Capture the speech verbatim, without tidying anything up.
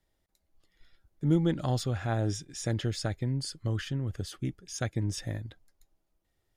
The movement also has center seconds motion with a sweep seconds hand.